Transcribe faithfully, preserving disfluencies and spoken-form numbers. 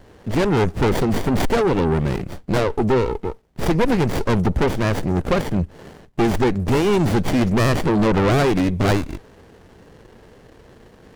gender of persons from skeletal remains. Now, the significance of the person asking the question is that games achieve national notoriety by